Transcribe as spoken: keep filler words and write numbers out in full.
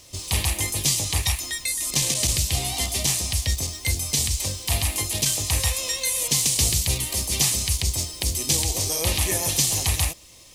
You know I love you.